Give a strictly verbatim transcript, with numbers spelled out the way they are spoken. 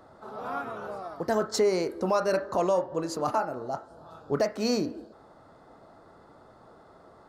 ওটা হচ্ছে তোমাদের কলব, বলি সুবহানাল্লাহ। ওটা কি?